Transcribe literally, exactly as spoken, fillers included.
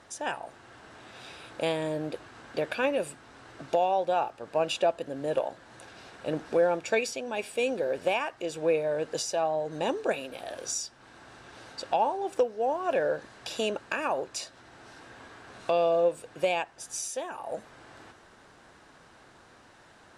cell. And they're kind of balled up or bunched up in the middle. And where I'm tracing my finger, that is where the cell membrane is. So all of the water came out of that cell